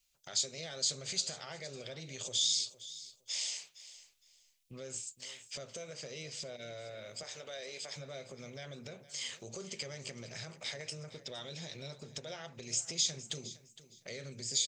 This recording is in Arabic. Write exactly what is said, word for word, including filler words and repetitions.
عشان ايه؟ علشان ما فيش عجل غريب يخش. بس فابتدى فايه ف... فاحنا بقى ايه فاحنا بقى كنا بنعمل ده. وكنت كمان كان من اهم الحاجات اللي انا كنت بعملها ان انا كنت بلعب بلاي ستيشن اتنين، ايام البلاي ستيشن